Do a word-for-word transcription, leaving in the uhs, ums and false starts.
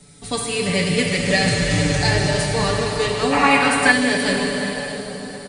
فصيل هذه الذكرى الأسبوع المقبل موعد السنة.